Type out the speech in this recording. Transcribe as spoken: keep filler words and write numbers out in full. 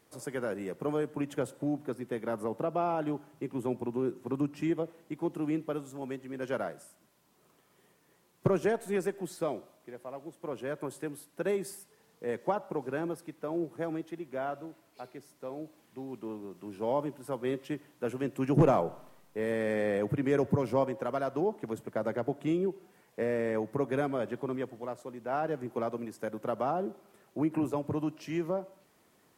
Secretaria, promover políticas públicas integradas ao trabalho, inclusão produtiva e contribuindo para o desenvolvimento de Minas Gerais. Projetos em execução. Queria falar alguns projetos. Nós temos três, é, quatro programas que estão realmente ligados à questão do, do, do jovem, principalmente da juventude rural. É, o primeiro é o ProJovem Trabalhador, que eu vou explicar daqui a pouquinho. É, o Programa de Economia Popular Solidária, vinculado ao Ministério do Trabalho. O Inclusão Produtiva.